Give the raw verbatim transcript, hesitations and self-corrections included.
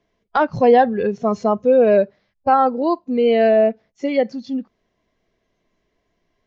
incroyable. Enfin, c'est un peu, euh, pas un groupe, mais euh, tu sais, il y a toute une